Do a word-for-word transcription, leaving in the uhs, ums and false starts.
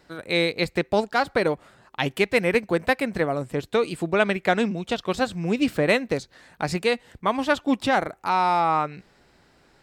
eh, este podcast, pero hay que tener en cuenta que entre baloncesto y fútbol americano hay muchas cosas muy diferentes. Así que vamos a escuchar a